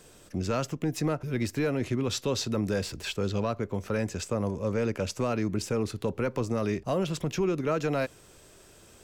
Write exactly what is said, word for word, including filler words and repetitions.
zastupnicima. Registrirano ih je bilo sto sedamdeset, što je za ovakve konferencije stvarno velika stvar i u Briselu su to prepoznali. A ono što smo čuli od građana je